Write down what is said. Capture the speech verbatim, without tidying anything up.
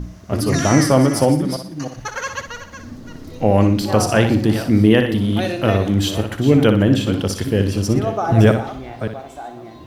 Also langsame Zombies. Und dass eigentlich mehr die ähm, Strukturen der Menschen das Gefährliche sind. Ja.